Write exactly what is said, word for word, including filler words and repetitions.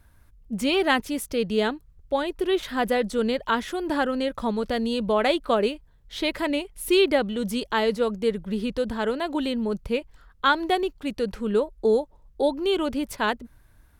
যে রাঁচি স্টেডিয়াম পঁয়ত্রিশ হাজার জনের আসন ধারণের ক্ষমতা নিয়ে বড়াই করে, সেখানে সিডব্লিউজি আয়োজকদের গৃহীত ধারণাগুলির মধ্যে আমদানিকৃত ধুলো ও অগ্নিরোধী ছাদ।